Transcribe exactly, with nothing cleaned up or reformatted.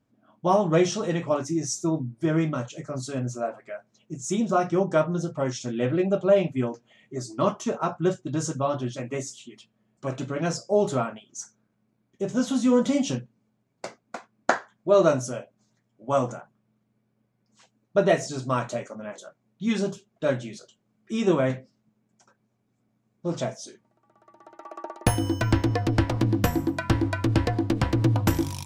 While racial inequality is still very much a concern in South Africa, it seems like your government's approach to levelling the playing field is not to uplift the disadvantaged and destitute, but to bring us all to our knees. If this was your intention, well done, sir. Well done. But that's just my take on the matter. Use it, don't use it. Either way, we'll chat soon.